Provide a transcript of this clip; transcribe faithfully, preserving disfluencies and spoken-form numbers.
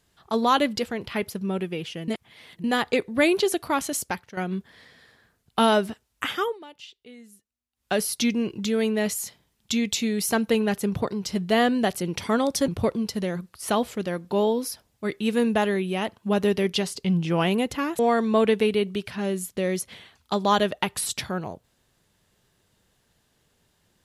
a lot of different types of motivation, and that it ranges across a spectrum of how much is a student doing this due to something that's important to them, that's internal to important to their self or their goals, or even better yet, whether they're just enjoying a task or motivated because there's a lot of external.